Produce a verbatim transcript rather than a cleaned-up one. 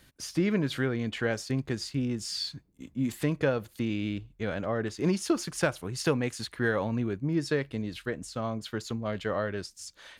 Steven is really interesting because he's, you think of the, you know, an artist, and he's still successful. He still makes his career only with music, and he's written songs for some larger artists.